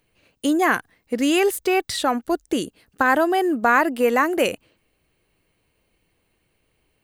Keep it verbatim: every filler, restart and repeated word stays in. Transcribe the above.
ᱤᱧᱟᱹᱜ real estate ᱥᱚᱢᱯᱚᱛᱛᱤ ᱯᱟᱨᱚᱢᱮᱱ ᱵᱟᱨ ᱜᱮᱞᱟᱝ ᱨᱮ